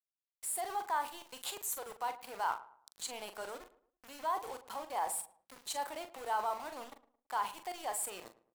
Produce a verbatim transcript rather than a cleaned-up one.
सर्व काही लिखित स्वरूपात ठेवा, जेणेकरून विवाद उद्भवल्यास तुमच्याकडे पुरावा म्हणून काहीतरी असेल.